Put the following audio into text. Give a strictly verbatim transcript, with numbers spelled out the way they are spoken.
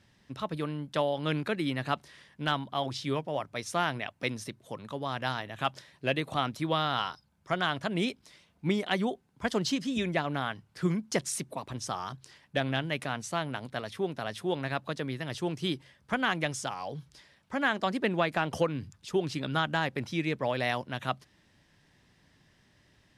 ภาพยนตร์จอเงินก็ดีนะครับนำเอาชีวประวัติไปสร้างเนี่ยเป็นสิบหนก็ว่าได้นะครับและด้วยความที่ว่าพระนางท่านนี้มีอายุพระชนชีพที่ยืนยาวนานถึงเจ็ดสิบกว่าพรรษาดังนั้นในการสร้างหนังแต่ละช่วงแต่ละช่วงนะครับก็จะมีตั้งแต่ช่วงที่พระนางยังสาวพระนางตอนที่เป็นวัยกลางคนช่วงชิงอำนาจได้เป็นที่เรียบร้อยแล้วนะครับ